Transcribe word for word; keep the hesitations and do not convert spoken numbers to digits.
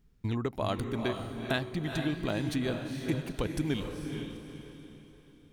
നിങ്ങളുടെ പാഠത്തിന്റെ ആക്ടിവിറ്റികൾ പ്ലാൻ ചെയ്യാൻ എനിക്ക് പറ്റുന്നില്ല.